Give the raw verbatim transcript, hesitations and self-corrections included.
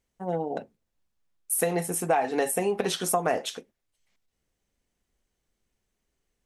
Ah, sem necessidade, né? Sem prescrição médica.